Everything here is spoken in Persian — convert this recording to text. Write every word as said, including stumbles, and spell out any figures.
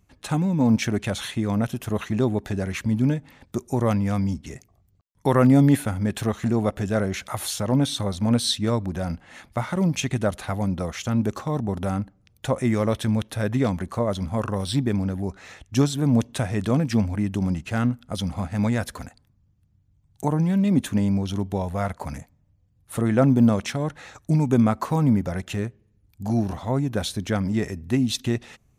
تمام اون چرا که از خیانت تروخیلو و پدرش میدونه به اورانیا میگه. اورانیا میفهمه تروخیلو و پدرش افسران سازمان سیا بودن و هر اون چه که در توان داشتن به کار بردن تا ایالات متحده آمریکا از اونها راضی بمونه و جزو متحدان جمهوری دومینیکن از اونها حمایت کنه. اورانیا نمیتونه این موضوع رو باور کنه. فرویلان به ناچار اونو به مکانی میبره که گورهای دست جمعی عده‌ای است که